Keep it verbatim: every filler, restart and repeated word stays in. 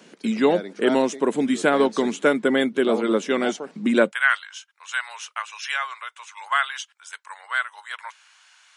y yo hemos profundizado constantemente las relaciones bilaterales. Nos hemos asociado en retos globales desde promover gobiernos